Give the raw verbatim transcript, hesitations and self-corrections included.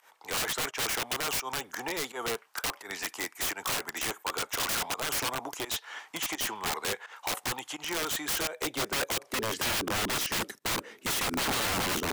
Yağışlar çarşambadan sonra Güney Ege ve Akdeniz'deki etkisini kaybedecek fakat çarşambadan sonra bu kez iç kesimlerde, haftanın ikinci yarısı ise Ege'de, Akdeniz'de ve doğuda sıcaklıklar hissedilir.